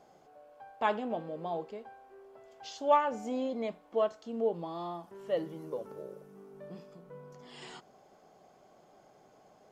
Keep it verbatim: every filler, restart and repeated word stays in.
Pas gen bon moment, OK? Choisis n'importe qui moment, fait le vin bon pour.